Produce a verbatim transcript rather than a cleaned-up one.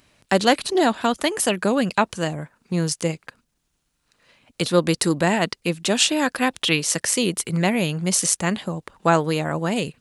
"I'd like to know how things are going up there," mused Dick. "It will be too bad if Josiah Crabtree succeeds in marrying Missus Stanhope while we are away,"